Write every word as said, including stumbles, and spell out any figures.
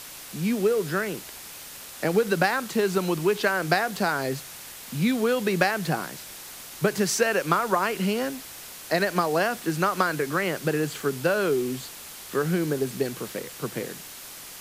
you will drink. And with the baptism with which I am baptized, you will be baptized. But to sit at my right hand and at my left is not mine to grant, but it is for those for whom it has been prepared.